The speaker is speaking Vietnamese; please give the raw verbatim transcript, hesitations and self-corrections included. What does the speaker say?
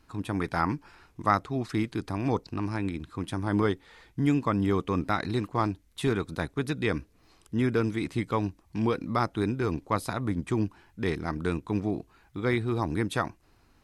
không trăm mười tám và thu phí từ tháng một năm hai nghìn không trăm hai mươi, nhưng còn nhiều tồn tại liên quan chưa được giải quyết dứt điểm, như đơn vị thi công mượn ba tuyến đường qua xã Bình Trung để làm đường công vụ, gây hư hỏng nghiêm trọng.